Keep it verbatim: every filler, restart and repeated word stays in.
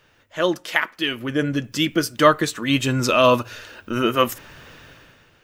held captive within the deepest, darkest regions of... of